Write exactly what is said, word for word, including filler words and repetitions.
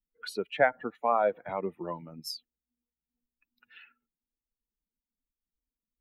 of chapter five out of Romans.